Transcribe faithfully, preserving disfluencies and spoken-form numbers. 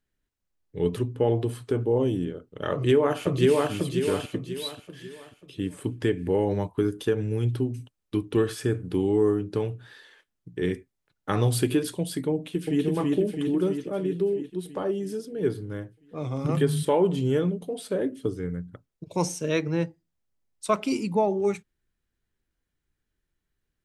Outro polo do futebol aí, ó. Ah, Eu acho, eu acho Difícil, eu acho difícil que futebol é uma coisa que é muito do torcedor, então, é, a não ser que eles consigam que o vire que uma vire, vire, cultura vire, ali vire, do- vire, dos vire. países mesmo, né? Porque Aham. só o dinheiro não consegue fazer, né, cara? Não consegue, né? Só que igual hoje